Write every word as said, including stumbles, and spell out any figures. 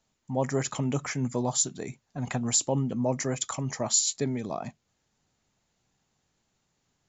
moderate conduction velocity, and can respond to moderate contrast stimuli.